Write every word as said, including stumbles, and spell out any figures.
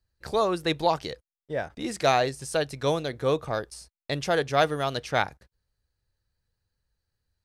closed, they block it. Yeah. These guys decide to go in their go-karts and try to drive around the track.